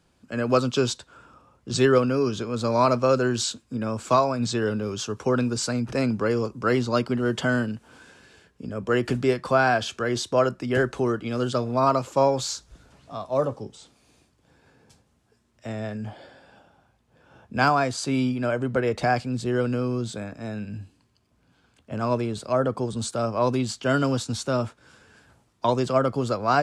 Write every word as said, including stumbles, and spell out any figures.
And it wasn't just Zero News. It was a lot of others, you know, following Zero News, reporting the same thing. Bray, Bray's likely to return. You know, Bray could be at Clash. Bray spotted at the airport. You know, there's a lot of false uh, articles. And now I see, you know, everybody attacking Zero News and, and and all these articles and stuff, all these journalists and stuff, all these articles that lie